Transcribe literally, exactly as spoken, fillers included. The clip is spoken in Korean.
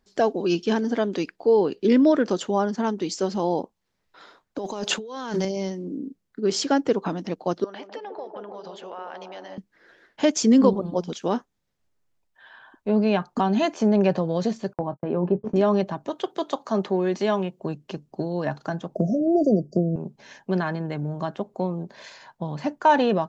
있다고 얘기하는 사람도 있고 일몰을 더 좋아하는 사람도 있어서 너가 좋아하는 그 시간대로 가면 될 것 같아. 너는 해 뜨는 거 보는 거 더 좋아? 아니면은 해 지는 거 보는 거 더 음, 좋아? 여기 약간 해 지는 게 더 멋있을 것 같아. 여기 지형이 다 뾰족뾰족한 돌 지형 있고 있겠고, 약간 조금 흙무드 느낌은 아닌데, 뭔가 조금, 어, 색깔이 막